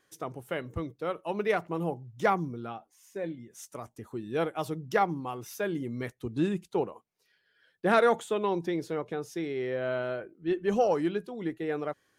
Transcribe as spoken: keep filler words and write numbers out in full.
listan på fem punkter. Ja, men det är att man har gamla säljstrategier. Alltså gammal säljmetodik då då. Det här är också någonting som jag kan se. Vi, vi har ju lite olika generationer